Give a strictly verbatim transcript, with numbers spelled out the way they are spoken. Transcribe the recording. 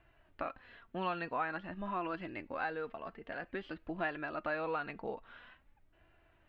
Mutta mulla on niinku aina se, että mä haluaisin niinku älyvalot itselle, että pystyt puhelimella tai jollain niinku